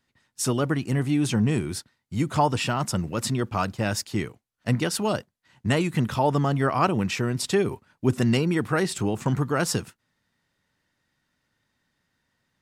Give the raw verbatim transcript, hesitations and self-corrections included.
Celebrity interviews or news, you call the shots on what's in your podcast queue. And guess what? Now you can call them on your auto insurance too with the Name Your Price tool from Progressive.